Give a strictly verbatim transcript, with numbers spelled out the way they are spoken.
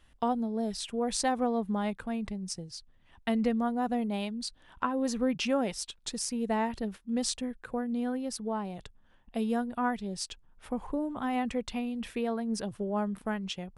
On the list were several of my acquaintances, and among other names I was rejoiced to see that of Mister Cornelius Wyatt, a young artist for whom I entertained feelings of warm friendship.